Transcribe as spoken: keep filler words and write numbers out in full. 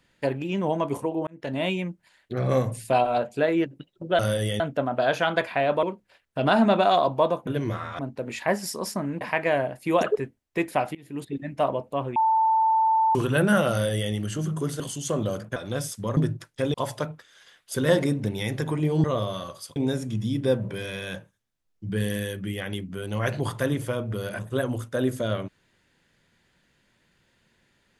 خارجين وهما بيخرجوا وانت نايم. اه فتلاقي بقى آه، يعني انت ما بقاش عندك حياة برضه. فمهما بقى قبضك، اتكلم مع ما انت مش حاسس اصلا ان انت حاجة في وقت تدفع فيه الفلوس اللي انت قبضتها دي. شغلانه. يعني بشوف الكول سنتر خصوصا لو هتتكلم مع الناس بره بتتكلم ثقافتك سلاقة جدا. يعني انت كل يوم مرة خصوصا ناس جديده ب... ب... ب... يعني بنوعات مختلفه باخلاق مختلفه.